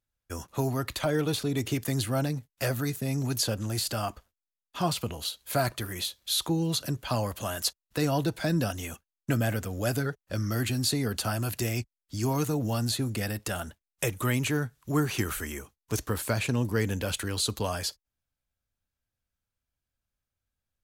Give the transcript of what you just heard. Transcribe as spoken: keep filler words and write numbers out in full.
who work tirelessly to keep things running, everything would suddenly stop. Hospitals, factories, schools, and power plants, they all depend on you. No matter the weather, emergency, or time of day, you're the ones who get it done. At Grainger, we're here for you with professional-grade industrial supplies.